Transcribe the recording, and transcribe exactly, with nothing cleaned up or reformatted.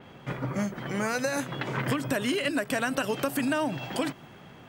ماذا؟ قلت لي إنك لن تغط في النوم. قلت